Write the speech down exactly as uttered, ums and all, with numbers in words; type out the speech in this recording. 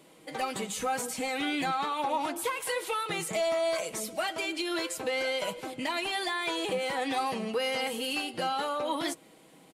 Don't you trust him? No. Texting from his ex, what did you expect? Now you're lying here knowing where he goes.